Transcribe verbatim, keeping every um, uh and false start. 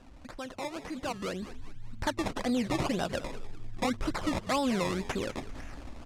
went over to Dublin, published an edition of it, and put his own name to it.